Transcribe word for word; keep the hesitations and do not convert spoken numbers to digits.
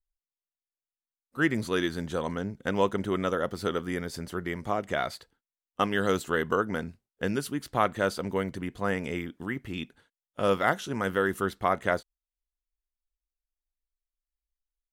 Greetings, ladies and gentlemen, and welcome to another episode of the Innocence Redeemed podcast. I'm your host, Ray Bergman, and this week's podcast I'm going to be playing a repeat of actually my very first podcast.